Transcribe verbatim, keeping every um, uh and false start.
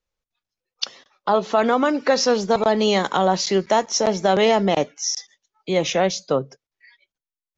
El fenomen que s'esdevenia a la ciutat s'esdevé a Metz, i això és tot.